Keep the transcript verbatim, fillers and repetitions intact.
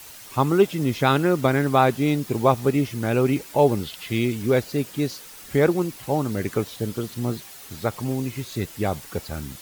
حملٕچ نشانہٕ بنن واجیٚنۍ تٔرۄہُ ؤرِش میلوری اووَنز چھِ یوٗ ایس اے کِس پھیرون تھرون میڈیکل سینٹرَس منٛز زخمَو نِش صحت یاب گژھان۔